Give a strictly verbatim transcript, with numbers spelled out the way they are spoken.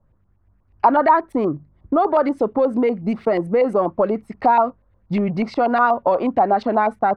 Another thing, nobody suppose make difference based on political, jurisdictional or international status.